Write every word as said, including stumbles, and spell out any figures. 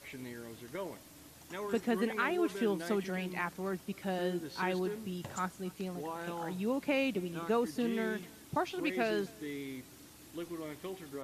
direction the arrows are going. Now we're because then I would feel so drained afterwards because I would be constantly feeling like, okay, are you okay? Do we need to go sooner? Partially because the liquid line filter drive